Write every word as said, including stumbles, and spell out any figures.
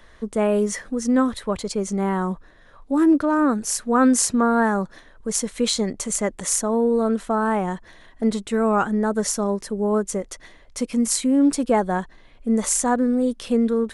days was not what it is now. One glance, one smile was sufficient to set the soul on fire and to draw another soul towards it, to consume together in the suddenly kindled